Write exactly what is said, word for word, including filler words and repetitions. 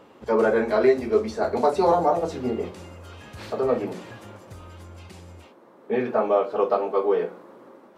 keberadaan kalian juga bisa. Yang pasti orang marah pasti gini deh. Atau nggak gini? Ini ditambah kerutan muka gue ya.